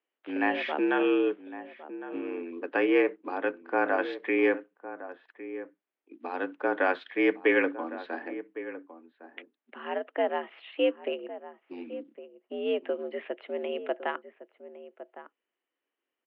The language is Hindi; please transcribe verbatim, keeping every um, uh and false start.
नेशनल नेशनल बताइए, भारत का राष्ट्रीय का राष्ट्रीय भारत का राष्ट्रीय पेड़ कौन सा है? पेड़ कौन सा है? भारत का राष्ट्रीय पेड़, ये तो मुझे सच में नहीं पता, सच में नहीं पता।